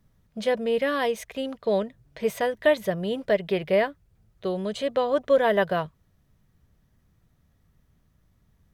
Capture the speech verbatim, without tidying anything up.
जब मेरा ice cream cone फिसल कर ज़मीन पर गिर गया तो मुझे बहुत बुरा लगा।